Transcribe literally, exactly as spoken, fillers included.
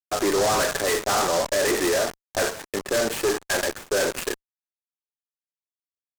Piruana Cayetano Heredia as internship and externship.